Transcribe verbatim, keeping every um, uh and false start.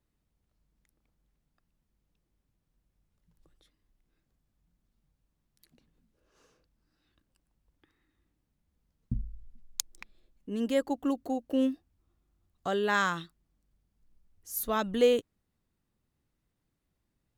Ninge kukulukuku ola swablé